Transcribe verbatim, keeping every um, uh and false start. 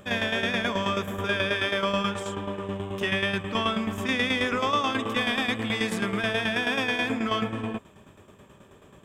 ο Θεός και των θυρών και κλεισμένων